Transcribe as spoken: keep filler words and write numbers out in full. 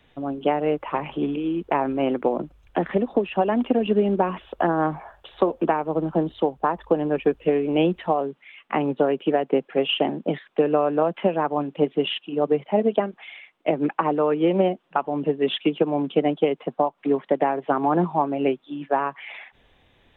درمانگر تحلیلی در ملبورن. خیلی خوشحالم که راجع به این بحث در واقع می‌خوایم صحبت کنیم، راجع به پرینیتال انگزایتی و دپرشن، اختلالات روانپزشکی، یا بهتر بگم علایم روانپزشکی که ممکنه که اتفاق بیفته در زمان حاملگی و